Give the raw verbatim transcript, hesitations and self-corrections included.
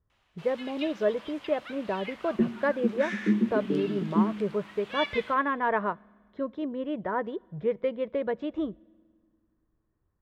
जब मैंने गलती से अपनी दादी को धक्का दे दिया तब मेरी माँ के गुस्से का ठिकाना ना रहा, क्योंकि मेरी दादी गिरते गिरते बची थीं।